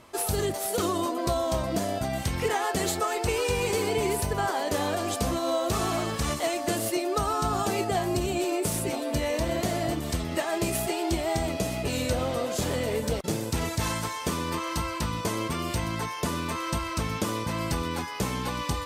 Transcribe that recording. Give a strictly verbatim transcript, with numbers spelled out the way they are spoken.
srcu mom, kradeš moj mir i stvaraš bol. Ek da si moj, da nisi njen, da nisi njen i oženjen.